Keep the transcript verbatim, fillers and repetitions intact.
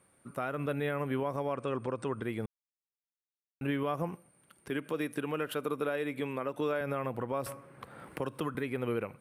താരം തന്നെയാണ് വിവാഹ വാർത്തകൾ പുറത്തുവിട്ടിരിക്കുന്നത്. വിവാഹം തിരുപ്പതി തിരുമല ക്ഷേത്രത്തിലായിരിക്കും നടക്കുക എന്നാണ് പ്രഭാസ് പുറത്തുവിട്ടിരിക്കുന്ന വിവരം.